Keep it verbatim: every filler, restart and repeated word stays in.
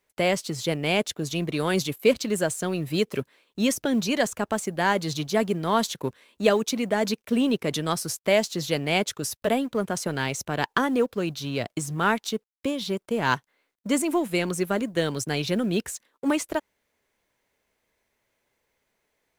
testes genéticos de embriões de fertilização in vitro e expandir as capacidades de diagnóstico e a utilidade clínica de nossos testes genéticos pré-implantacionais para aneuploidia Smart P G T A. Desenvolvemos e validamos na Igenomix uma estratégia